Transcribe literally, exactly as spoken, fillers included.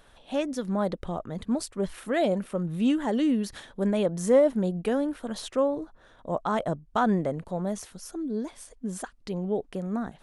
Heads of my department must refrain from view-halloos when they observe me going for a stroll, or I abandon commerce for some less exacting walk in life.